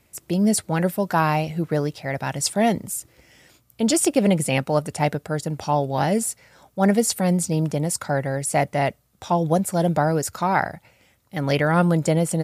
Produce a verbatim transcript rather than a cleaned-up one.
It's being this wonderful guy who really cared about his friends. And just to give an example of the type of person Paul was, one of his friends named Dennis Carter said that Paul once let him borrow his car. And later on, when Dennis and